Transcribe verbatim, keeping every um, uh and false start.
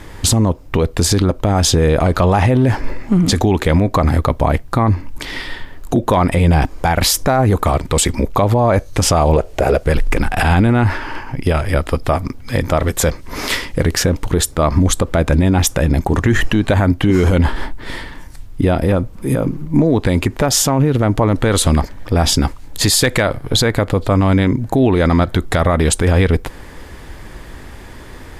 sanottu, että sillä pääsee aika lähelle. Mm-hmm. Se kulkee mukana joka paikkaan. Kukaan ei näe pärstää, joka on tosi mukavaa, että saa olla täällä pelkkänä äänenä ja, ja tota, ei tarvitse erikseen puristaa mustapäitä nenästä ennen kuin ryhtyy tähän työhön. Ja, ja, ja muutenkin tässä on hirveän paljon persona läsnä. Siis sekä, sekä tota noin, niin kuulijana mä tykkään radiosta ihan hirvittävästi.